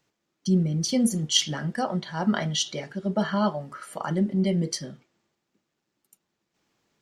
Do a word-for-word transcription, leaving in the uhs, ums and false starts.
Die Männchen sind schlanker und haben eine stärkere Behaarung, vor allem in der Mitte.